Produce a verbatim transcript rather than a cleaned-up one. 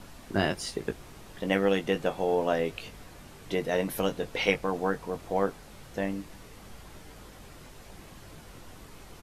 Nah, that's stupid. They never really did the whole, like, did I didn't fill out the paperwork report thing.